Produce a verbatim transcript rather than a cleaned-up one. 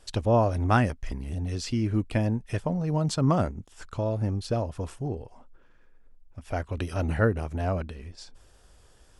Best of all, in my opinion, is he who can, if only once a month, call himself a fool, a faculty unheard of nowadays.